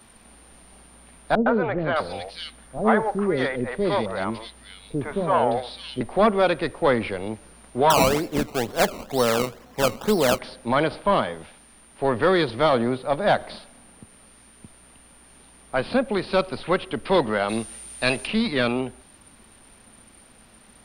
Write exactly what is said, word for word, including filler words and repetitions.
As an example, I will create a program to solve the quadratic equation y equals x squared plus two x minus five for various values of x. I simply set the switch to program and key in